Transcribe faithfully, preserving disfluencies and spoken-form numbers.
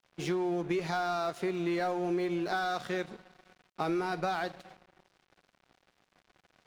جو بها في اليوم الآخر. أما بعد،